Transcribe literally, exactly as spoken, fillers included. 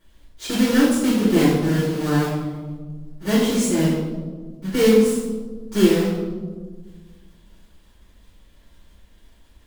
She did not speak again for a little while. Then she said, "Biz, dear,